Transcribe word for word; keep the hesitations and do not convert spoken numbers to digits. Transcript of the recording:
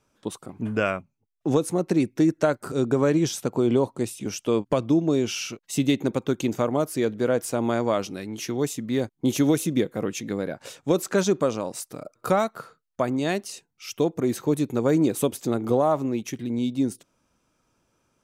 Пуска. Да. Вот смотри, ты так говоришь с такой легкостью, что подумаешь сидеть на потоке информации и отбирать самое важное. Ничего себе, ничего себе, короче говоря. Вот скажи, пожалуйста, как понять, что происходит на войне? Собственно, главный, чуть ли не единственный